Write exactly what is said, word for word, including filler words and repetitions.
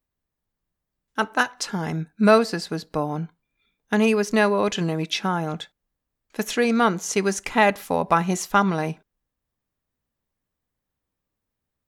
At that time Moses was born, and he was no ordinary child. For three months he was cared for by his family.